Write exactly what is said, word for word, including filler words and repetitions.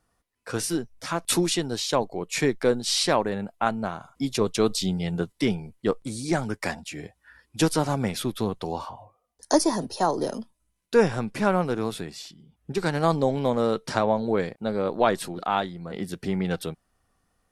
可是他出现的效果却跟少年安娜一九九几年的电影有一样的感觉，你就知道他美术做得多好了，而且很漂亮。对，很漂亮的流水席，你就感觉到浓浓的台湾味，那个外厨阿姨们一直拼命的准备。